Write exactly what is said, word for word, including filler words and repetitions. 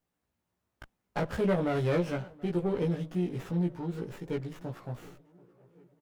Après leur mariage, Pedro Henrique et son épouse s'établissent en France.